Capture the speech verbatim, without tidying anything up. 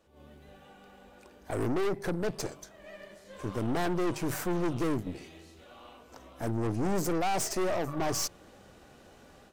I remain committed to the mandate you freely gave me and will use the last year of my